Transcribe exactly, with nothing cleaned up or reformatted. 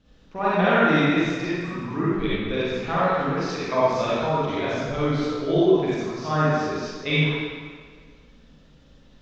Primarily, this different grouping that is characteristic of psychology as opposed to all the physical sciences,